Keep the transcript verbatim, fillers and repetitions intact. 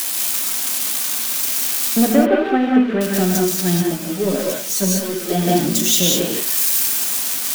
And the builder played the break on those planks of wood so it would bend to shape.